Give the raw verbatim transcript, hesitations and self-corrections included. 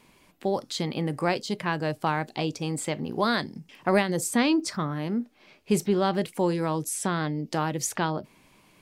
fortune in the Great Chicago Fire of eighteen seventy-one. Around the same time, his beloved four-year-old son died of scarlet